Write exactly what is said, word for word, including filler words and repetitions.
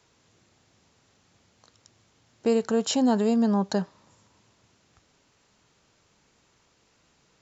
переключи на две минуты